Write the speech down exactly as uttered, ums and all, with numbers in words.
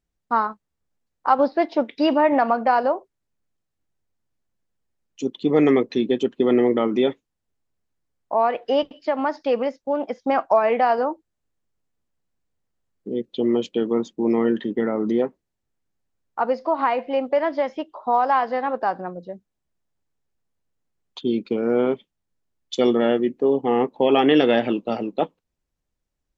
हाँ। अब उसमें चुटकी भर नमक डालो। चुटकी भर नमक, ठीक है, चुटकी भर नमक डाल दिया। और एक चम्मच टेबल स्पून इसमें ऑयल डालो। एक चम्मच टेबल स्पून ऑयल, ठीक है, डाल दिया। अब इसको हाई फ्लेम पे ना, जैसी खौल आ जाए ना बता देना मुझे। ठीक है, चल रहा है अभी तो। हाँ, खौल आने लगा है हल्का हल्का।